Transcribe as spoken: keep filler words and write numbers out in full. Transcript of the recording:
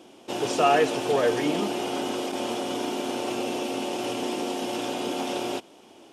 the size before I ream.